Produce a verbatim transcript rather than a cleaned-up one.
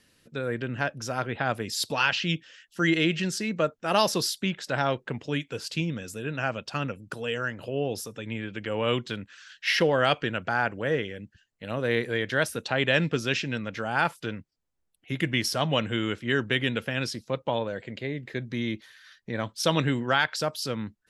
They didn't ha- exactly have a splashy free agency, but that also speaks to how complete this team is. They didn't have a ton of glaring holes that they needed to go out and shore up in a bad way. And, you know, they, they addressed the tight end position in the draft, and he could be someone who, if you're big into fantasy football there, Kincaid could be, you know, someone who racks up some